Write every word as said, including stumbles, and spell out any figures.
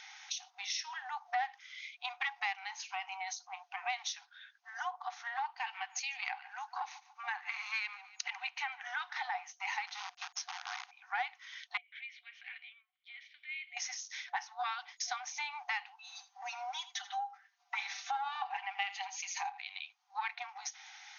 We should look at in preparedness, readiness, or in prevention. Look of local material, look of, um, and we can localize the hygiene kits already, right? Like Chris was adding yesterday, this is as well something that we, we need to do before an emergency is happening, working with